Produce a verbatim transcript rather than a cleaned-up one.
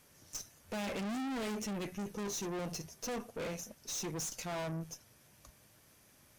By enumerating the people she wanted to talk with, she was calmed.